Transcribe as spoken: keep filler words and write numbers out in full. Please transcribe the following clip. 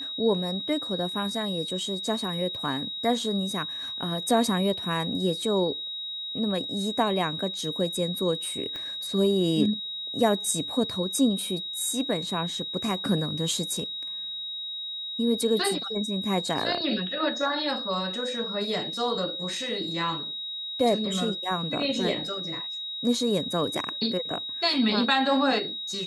我们对口的方向也就是交响乐团，但是你想，呃，交响乐团也就那么一到两个指挥兼作曲，所以嗯。要挤破头进去，基本上是不太可能的事情，因为这个所以你们，局限性太窄了。所以你们这个专业和就是和演奏的不是一样的，对，不是一就你们样的，不一定是对，演奏家。那是演奏家，对的。那你们一嗯。般都会几